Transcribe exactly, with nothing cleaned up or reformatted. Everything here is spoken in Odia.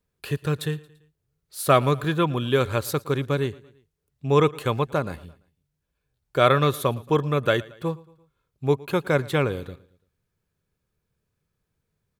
ଦୁଃଖିତ ଯେ ସାମଗ୍ରୀର ମୂଲ୍ୟ ହ୍ରାସ କରିବାରେ ମୋର କ୍ଷମତା ନାହିଁ, କାରଣ ସମ୍ପୂର୍ଣ୍ଣ ଦାୟିତ୍ୱ ମୁଖ୍ୟ କାର୍ଯ୍ୟାଳୟର।